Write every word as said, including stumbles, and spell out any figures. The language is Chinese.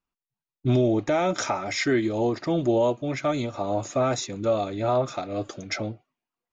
牡丹卡是由中国工商银行发行的银行卡的统称。